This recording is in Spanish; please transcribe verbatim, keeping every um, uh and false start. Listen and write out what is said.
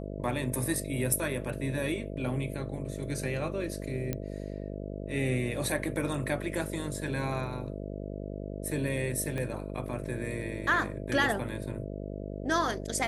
¿vale? Entonces, y ya está, y a partir de ahí la única conclusión que se ha llegado es que, eh, o sea, que, perdón, ¿qué aplicación se, la, se, le, se le da aparte de, ah, de claro. los paneles? ¿No? No, o sea,